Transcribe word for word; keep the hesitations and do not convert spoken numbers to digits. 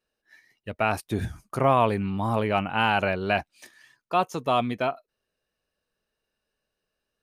ja päästy Graalin maljan äärelle. Katsotaan, mitä